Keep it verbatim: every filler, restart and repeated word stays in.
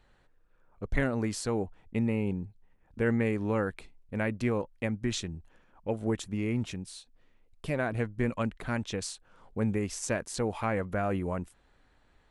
Apparently so inane, there may lurk an ideal ambition of which the ancients cannot have been unconscious when they set so high a value on